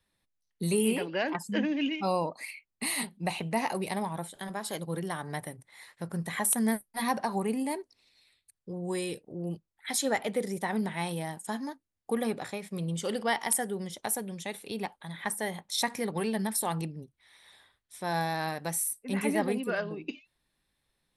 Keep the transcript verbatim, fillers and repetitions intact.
ايه ده ليه؟ بجد؟ عشان ليه؟ اه بحبها قوي. انا ما اعرفش، انا بعشق الغوريلا عامه. فكنت حاسه ان انا هبقى غوريلا و... ومحدش يبقى قادر يتعامل معايا، فاهمه؟ كله هيبقى خايف مني. مش هقولك بقى اسد ومش اسد ومش عارف ايه، لا انا حاسه شكل الغوريلا نفسه عاجبني. فبس إيه ده، انتي، حاجة طب انتي غريبة قوي. برضه.